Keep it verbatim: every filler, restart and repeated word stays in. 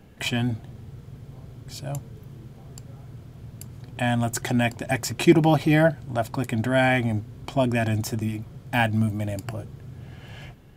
So, and let's connect the executable here. Left click and drag and plug that into the add movement input.